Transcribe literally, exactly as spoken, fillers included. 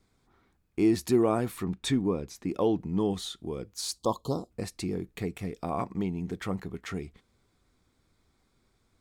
is derived from two words. The Old Norse word stokkr, S T O K K R, meaning the trunk of a tree,